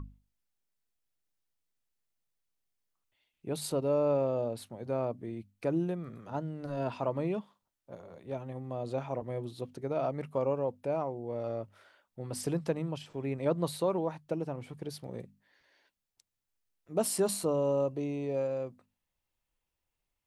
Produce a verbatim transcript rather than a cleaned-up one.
يسا ده اسمه ايه ده؟ بيتكلم عن حرامية. آه، يعني هما زي حرامية بالظبط كده، أمير كرارة وبتاع و- وممثلين تانيين مشهورين، إياد نصار وواحد تالت أنا مش فاكر اسمه ايه. بس يسا بي